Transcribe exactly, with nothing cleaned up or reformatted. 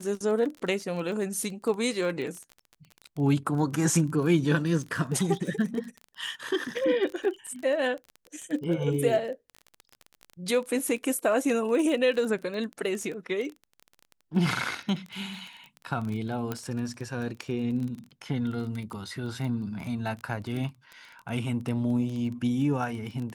de sobre el precio, me lo dejó en cinco millones. Uy, como que cinco billones, Camila. O sea, o Eh, sea, yo pensé que estaba siendo muy generoso con el precio, ¿ok? Camila, vos tenés que saber que en, que en los negocios en, en la calle hay gente muy viva y hay gente